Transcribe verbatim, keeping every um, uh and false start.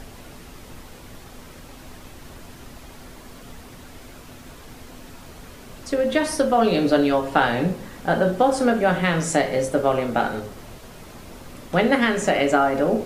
To adjust the volumes on your phone, at the bottom of your handset is the volume button. When the handset is idle,